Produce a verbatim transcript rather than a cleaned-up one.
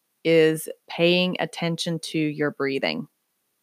is paying attention to your breathing.